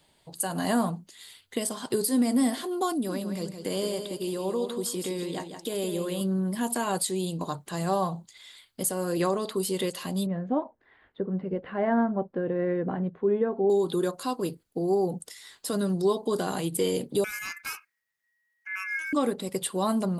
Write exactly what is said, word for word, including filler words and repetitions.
없잖아요. 그래서 하- 요즘에는 한 번 여행 갈 때 되게 여러 도시를 얕게 여행하자 주의인 것 같아요. 그래서 여러 도시를 다니면서 조금 되게 다양한 것들을 많이 보려고 노력하고 있고, 저는 무엇보다 이제 여행 거를 되게 좋아한단